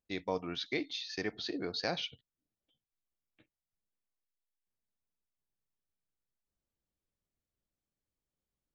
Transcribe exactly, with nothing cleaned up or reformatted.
de Baldur's Gate? Seria possível, você acha?